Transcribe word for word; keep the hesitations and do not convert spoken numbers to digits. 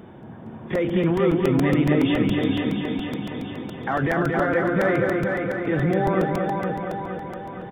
taking root in many nations. Our democratic faith is more